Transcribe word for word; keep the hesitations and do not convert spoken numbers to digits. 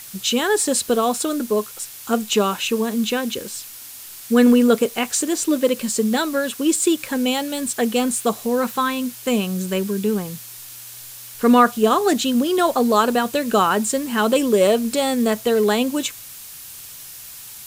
Genesis, but also in the books of Joshua and Judges. When we look at Exodus, Leviticus, and Numbers, we see commandments against the horrifying things they were doing. From archaeology, we know a lot about their gods and how they lived, and that their language